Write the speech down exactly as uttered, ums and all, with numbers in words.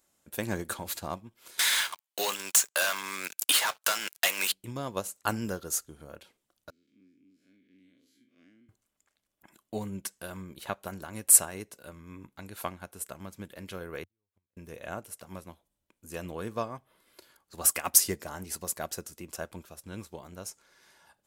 Empfänger gekauft haben. Und ähm, ich habe dann eigentlich immer was anderes gehört. Und ähm, ich habe dann lange Zeit, ähm, angefangen hat es damals mit Enjoy Radio in der R, das damals noch sehr neu war. Sowas gab es hier gar nicht, sowas gab es ja zu dem Zeitpunkt fast nirgendwo anders.